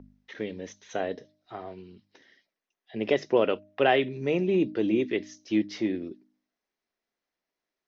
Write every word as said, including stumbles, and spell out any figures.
extremist side, um, and it gets brought up, but I mainly believe it's due to